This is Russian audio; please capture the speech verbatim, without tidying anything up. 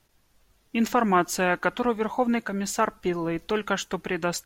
Информация, которую Верховный комиссар Пиллэй только что предоставил,